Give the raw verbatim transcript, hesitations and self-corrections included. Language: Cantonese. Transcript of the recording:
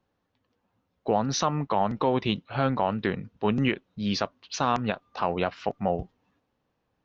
廣深港高鐵香港段本月二十三日投入服務